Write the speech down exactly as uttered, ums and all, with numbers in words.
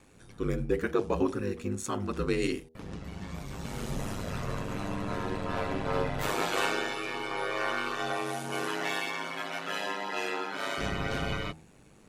තුනෙන් දෙකට බහුතරයකින් සම්මත වේ.